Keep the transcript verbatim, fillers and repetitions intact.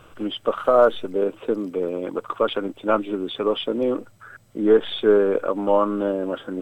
משפחה שבעצם בתקופה שאני צילמתי שזה שלוש שנים, יש המון מה שאני